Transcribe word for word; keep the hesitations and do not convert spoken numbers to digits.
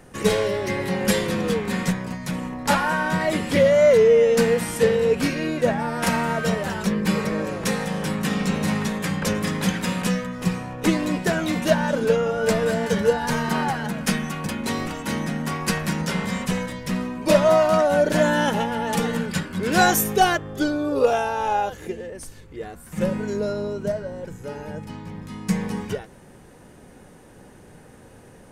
Hay que seguir adelante, intentarlo de verdad, borrar los tatuajes y hacerlo de verdad.